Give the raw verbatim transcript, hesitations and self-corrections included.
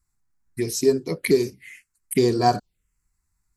Yo siento que, que el arte